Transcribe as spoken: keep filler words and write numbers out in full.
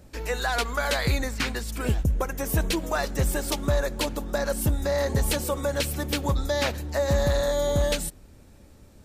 A lot of murder in this industry, but they say too much. They say so many go to bed as a man. They say so many sleeping with men.